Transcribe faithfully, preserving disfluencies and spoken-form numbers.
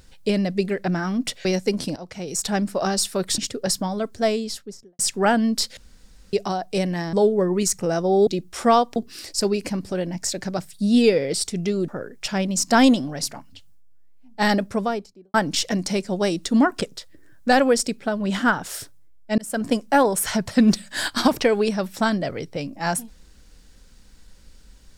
in a bigger amount. We are thinking, okay, it's time for us, for example, to a smaller place with less rent. We are in a lower risk level, the problem, so we can put an extra couple of years to do her Chinese dining restaurant and provide the lunch and take away to market. That was the plan we have. And something else happened after we have planned everything. As